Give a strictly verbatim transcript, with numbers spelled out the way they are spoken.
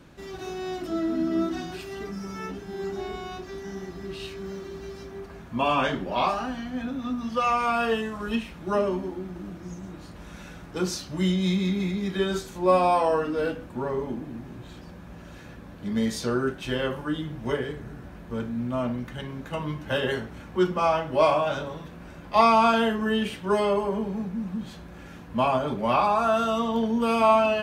My wise Irish rose, the sweetest flower that grows. You may search everywhere, but none can compare with my wild Irish rose, my wild Irish